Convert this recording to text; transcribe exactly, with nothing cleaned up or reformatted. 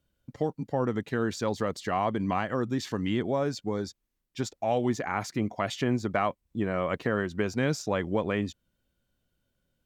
important part of a carrier sales rep's job in my, or at least for me it was, was just always asking questions about, you know, a carrier's business, like what lanes